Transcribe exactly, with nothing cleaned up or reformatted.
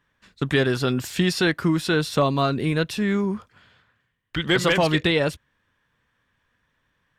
Så bliver det sådan fisse, kusse, sommeren enogtyve. Hvem, og så får vi D R's...